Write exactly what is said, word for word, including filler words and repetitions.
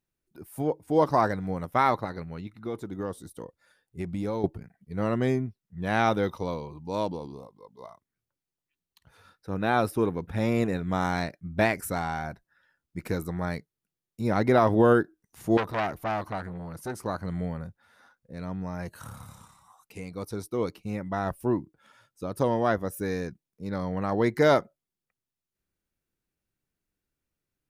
four, four o'clock in the morning, five o'clock in the morning. You could go to the grocery store. It'd be open. You know what I mean? Now they're closed. Blah, blah, blah, blah, blah. So now it's sort of a pain in my backside because I'm like, you know, I get off work four o'clock, five o'clock in the morning, six o'clock in the morning. And I'm like, can't go to the store. Can't buy fruit. So I told my wife, I said, you know, when I wake up,